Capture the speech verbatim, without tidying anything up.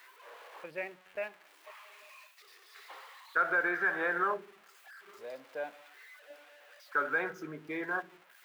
Presente. Caldarese Agnello. Presente. Calvenzi Michele.